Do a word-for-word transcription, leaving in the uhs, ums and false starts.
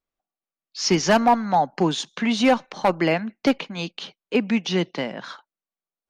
Ces amendements posent plusieurs problèmes techniques et budgétaires.